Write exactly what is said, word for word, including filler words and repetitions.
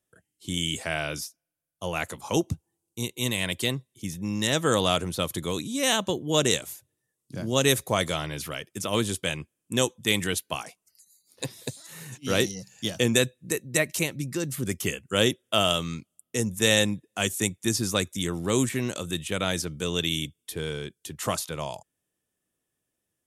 He has a lack of hope in, in Anakin. He's never allowed himself to go, yeah, but what if? Yeah. What if Qui-Gon is right? It's always just been, nope, dangerous, bye. Right? Yeah, yeah. And that, that that can't be good for the kid, right? Um, and then I think this is like the erosion of the Jedi's ability to to trust at all.